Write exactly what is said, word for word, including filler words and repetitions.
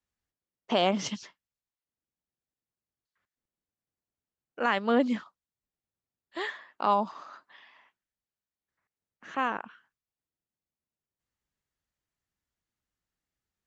แพง ใช่ไหม? หลายหมื่นอยู่ อ๋อ ค่ะ